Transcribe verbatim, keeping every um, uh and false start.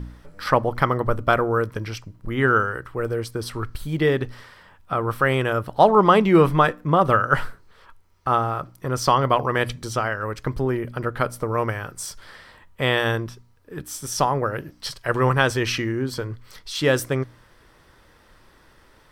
trouble coming up with a better word than just weird, where there's this repeated uh, refrain of, I'll remind you of my mother, uh, in a song about romantic desire, which completely undercuts the romance. And it's the song where just everyone has issues, and she has things